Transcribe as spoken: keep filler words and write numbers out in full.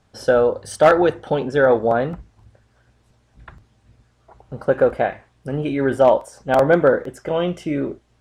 So start with zero point zero one and click OK. Then you get your results. Now remember, it's going to